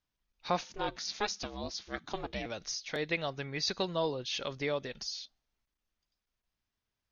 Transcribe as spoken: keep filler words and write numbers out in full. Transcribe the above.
Hoffnag's festivals were comedy events trading on the musical knowledge of the audience.